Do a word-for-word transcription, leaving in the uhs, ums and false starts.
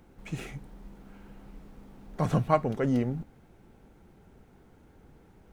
พี่ตอนสัมภาษณ์ผมก็ยิ้ม